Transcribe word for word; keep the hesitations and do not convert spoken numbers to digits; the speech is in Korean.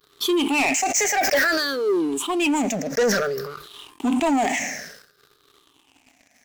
신입을 수치스럽게 하는 선임은 좀 못된 사람인 거야. 보통은